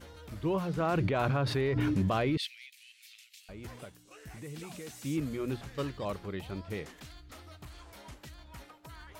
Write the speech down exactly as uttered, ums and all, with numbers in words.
दो हज़ार ग्यारह से बाईस मई तक दिल्ली के तीन म्यूनिसिपल कॉरपोरेशन थे।